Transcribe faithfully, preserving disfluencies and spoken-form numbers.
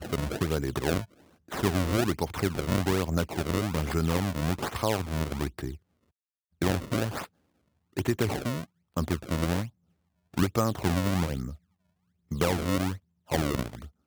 dans ses vallées blancs, survole le portrait de rondeur naturelle d'un jeune homme d'une extraordinaire beauté. Et en face était assis, un peu plus loin, le peintre lui-même, Basil Hallward.